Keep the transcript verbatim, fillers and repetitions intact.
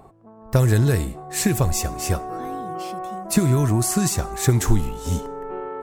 当人类释放想象，就犹如思想生出语义。